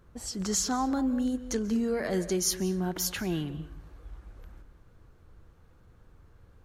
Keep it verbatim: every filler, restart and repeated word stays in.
The salmon meet the lure as they swim upstream.